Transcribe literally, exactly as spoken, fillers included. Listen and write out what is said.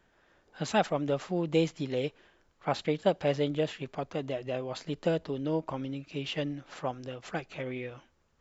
aside from the full day's delay frustrated passengers reported that there was little to no communication from the flight carrier